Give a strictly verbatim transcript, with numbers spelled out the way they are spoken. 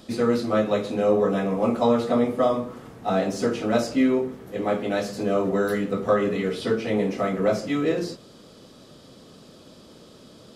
Service might like to know where nine one one caller is coming from. Uh, in search and rescue, it might be nice to know where the party that you're searching and trying to rescue is.